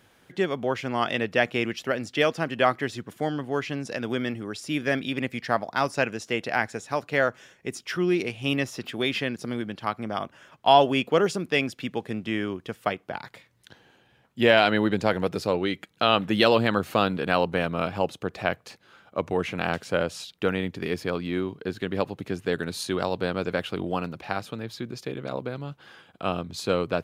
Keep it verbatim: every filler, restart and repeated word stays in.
abortion law in a decade, which threatens jail time to doctors who perform abortions and the women who receive them, even if you travel outside of the state to access health care. It's truly a heinous situation. It's something we've been talking about all week. What are some things people can do to fight back? Yeah, I mean, we've been talking about this all week. Um, the Yellowhammer Fund in Alabama helps protect abortion access. Donating to the A C L U is going to be helpful because they're going to sue Alabama. They've actually won in the past when they've sued the state of Alabama. Um, so that